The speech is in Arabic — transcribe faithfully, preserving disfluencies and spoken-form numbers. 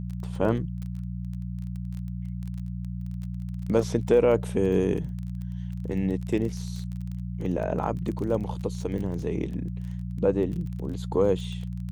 فاهم. بس انت ايه رايك في ان التنس، الالعاب دي كلها مختصه منها زي البادل والسكواش؟